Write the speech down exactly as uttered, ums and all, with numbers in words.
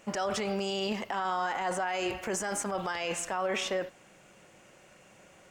indulging me uh, as I present some of my scholarship.